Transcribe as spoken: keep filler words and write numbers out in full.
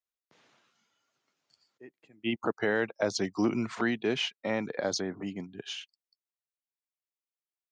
It can be prepared as a gluten-free dish and as a vegan dish.